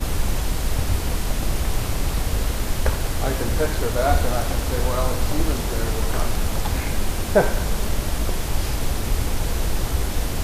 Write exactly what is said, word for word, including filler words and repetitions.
I can text her back and I can say, well, if Stephen's there, we'll come.